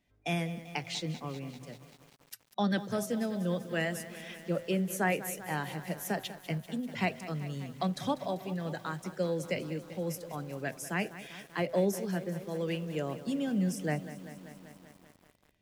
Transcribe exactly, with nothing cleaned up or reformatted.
and action-oriented. On a personal note, Wes, your insights uh, have had such an impact on me. On top of, you know, the articles that you post on your website, I also have been following your email newsletter.